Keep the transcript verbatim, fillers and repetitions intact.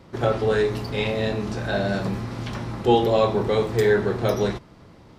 Republic and um, Bulldog were both here, Republic.